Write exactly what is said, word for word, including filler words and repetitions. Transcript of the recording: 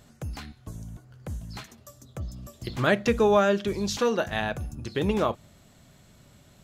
It might take a while to install the app depending on